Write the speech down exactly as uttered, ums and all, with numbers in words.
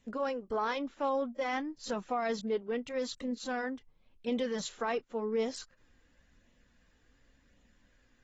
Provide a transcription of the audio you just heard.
Going blindfold, then, so far as Midwinter is concerned, into this frightful risk?